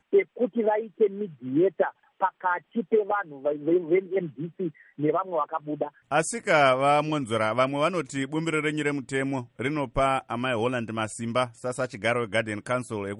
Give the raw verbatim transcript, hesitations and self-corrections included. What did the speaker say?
ekuti vaite mediator pakati pevanhu ve-M D C nevamwe vakabuda. Asika vaMonzora, vamwe vanoti bumbiro renyu remutemo rinopa amai Holland masimba sasa chigaro Garden Council